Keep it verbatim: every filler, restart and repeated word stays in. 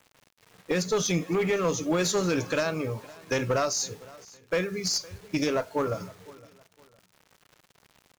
Estos incluyen los huesos del cráneo, del brazo, pelvis y de la cola.